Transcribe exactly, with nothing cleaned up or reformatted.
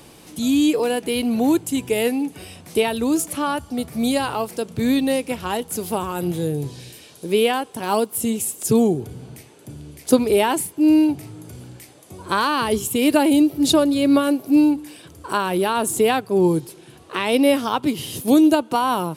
die oder den Mutigen, der Lust hat, mit mir auf der Bühne Gehalt zu verhandeln. Wer traut sich's zu? Zum Ersten, ah, ich sehe da hinten schon jemanden. Ah ja, sehr gut. Eine habe ich, wunderbar.